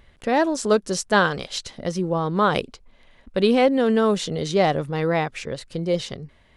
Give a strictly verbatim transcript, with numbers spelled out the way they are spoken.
Traddles looked astonished, as he well might, but he had no notion as yet of my rapturous condition.